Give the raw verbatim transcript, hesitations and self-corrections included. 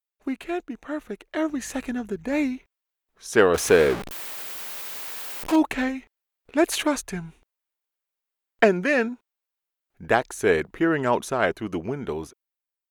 We can't be perfect every second of the day, Sarah said. Okay, let's trust him. And then, Dak said, peering outside through the windows